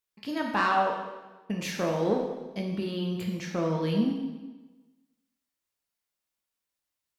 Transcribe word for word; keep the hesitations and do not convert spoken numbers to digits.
Talking about control and being controlling